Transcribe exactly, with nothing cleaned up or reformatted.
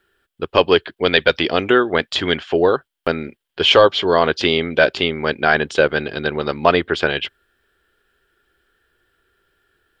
the public, when they bet the under, went two and four. When the sharps were on a team, that team went nine and seven, and then when the money percentage